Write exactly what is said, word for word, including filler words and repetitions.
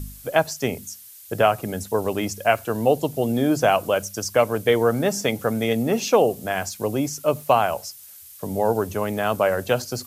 of Epstein's. The documents were released after multiple news outlets discovered they were missing from the initial mass release of files. For more, we're joined now by our Justice